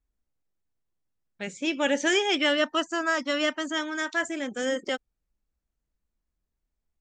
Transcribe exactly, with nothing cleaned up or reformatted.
Pues sí, por eso dije, yo había puesto una, yo había pensado en una fácil, entonces yo